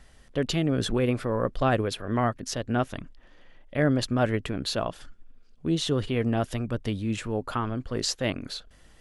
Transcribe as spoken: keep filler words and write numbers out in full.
D'Artagnan was waiting for a reply to his remark and said nothing. Aramis muttered to himself, "We shall hear nothing but the usual commonplace things."